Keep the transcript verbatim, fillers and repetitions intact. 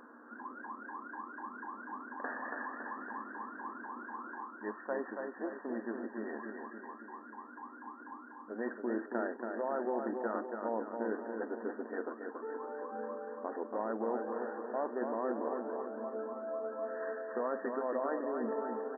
Your face is instantly disappeared. The next word came, thy will be done on earth as it is in heaven. I thought, thy will, I've done my will. So I said, God, I need